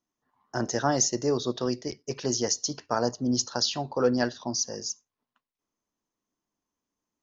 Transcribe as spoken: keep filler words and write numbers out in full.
Un terrain est cédé aux autorités ecclésiastiques par l'administration coloniale française.